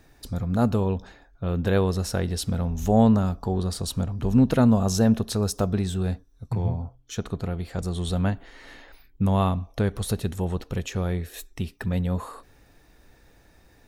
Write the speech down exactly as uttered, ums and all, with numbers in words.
smerom nadol, drevo zasa ide smerom von a kov zasa smerom dovnútra, no a zem to celé stabilizuje, ako mm-hmm. všetko teda vychádza zo zeme. No a to je v podstate dôvod, prečo aj v tých kmeňoch